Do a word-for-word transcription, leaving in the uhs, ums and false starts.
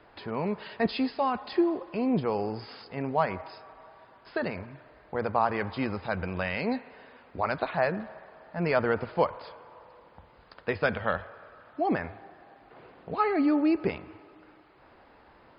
tomb, and she saw two angels in white sitting where the body of Jesus had been laying, one at the head and the other at the foot. They said to her, "Woman, why are you weeping?"